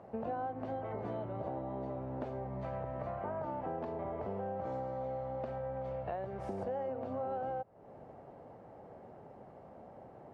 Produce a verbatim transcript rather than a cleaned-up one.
got nothing at all, and say what